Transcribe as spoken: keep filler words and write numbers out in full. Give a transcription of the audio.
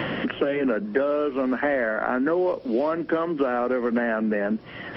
saying a dozen hair. I know one comes out every now and then.